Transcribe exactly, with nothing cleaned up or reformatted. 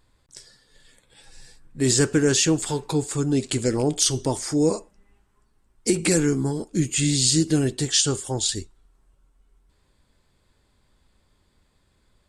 Les appellations francophones équivalentes sont parfois également utilisées dans les textes français.